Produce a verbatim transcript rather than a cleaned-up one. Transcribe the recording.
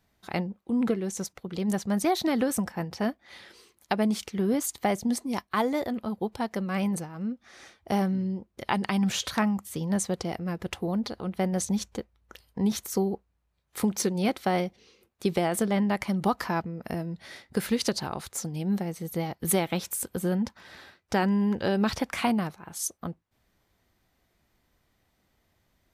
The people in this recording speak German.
ein ungelöstes Problem, das man sehr schnell lösen könnte, aber nicht löst, weil es müssen ja alle in Europa gemeinsam ähm, an einem Strang ziehen. Das wird ja immer betont. Und wenn das nicht, nicht so funktioniert, weil diverse Länder keinen Bock haben, ähm, Geflüchtete aufzunehmen, weil sie sehr, sehr rechts sind, dann äh, macht halt keiner was. Und